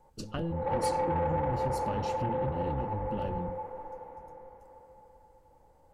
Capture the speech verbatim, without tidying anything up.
und allen als unrühmliches Beispiel in Erinnerung bleiben.